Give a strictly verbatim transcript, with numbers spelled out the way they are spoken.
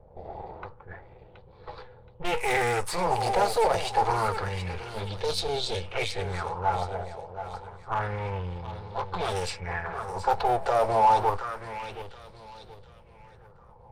で、えー、次にギターソロが弾きたくなるとね、ギターソロ自体大して意味はございません。あの、あくまでですね、歌と歌の間を